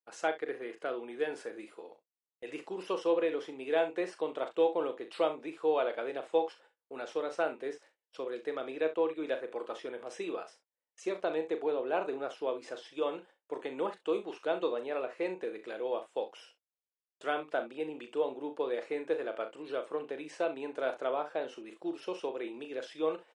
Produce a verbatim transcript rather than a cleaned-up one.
masacres de estadounidenses, dijo. El discurso sobre los inmigrantes contrastó con lo que Trump dijo a la cadena Fox unas horas antes sobre el tema migratorio y las deportaciones masivas. Ciertamente puedo hablar de una suavización porque no estoy buscando dañar a la gente, declaró a Fox. Trump también invitó a un grupo de agentes de la patrulla fronteriza mientras trabaja en su discurso sobre inmigración